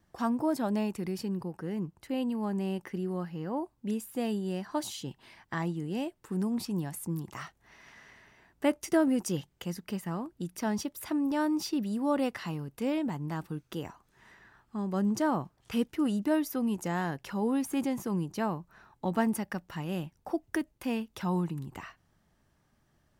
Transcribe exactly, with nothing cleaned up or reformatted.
광고 전에 들으신 곡은 트웬티원의 그리워해요, 미스에이의 허쉬, 아이유의 분홍신이었습니다. 백투더뮤직 계속해서 이천십삼년 십이월의 가요들 만나볼게요. 어, 먼저 대표 이별송이자 겨울 시즌송이죠. 어반자카파의 코끝의 겨울입니다.